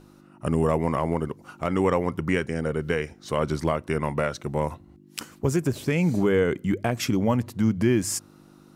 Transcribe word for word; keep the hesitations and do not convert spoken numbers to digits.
I knew what I wanted. I wanted. I knew what I wanted to be at the end of the day. So I just locked in on basketball. Was it a thing where you actually wanted to do this